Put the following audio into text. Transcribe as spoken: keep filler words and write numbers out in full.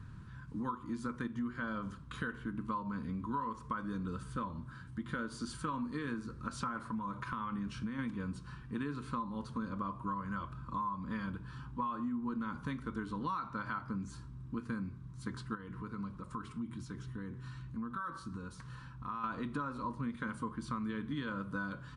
work is that they do have character development and growth by the end of the film, because this film is, aside from all the comedy and shenanigans, it is a film ultimately about growing up. Um, and while you would not think that there's a lot that happens within sixth grade, within like the first week of sixth grade in regards to this, uh, it does ultimately kind of focus on the idea that